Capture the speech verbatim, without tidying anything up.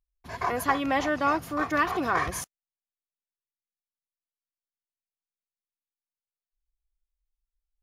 And it's how you measure a dog for a drafting harness.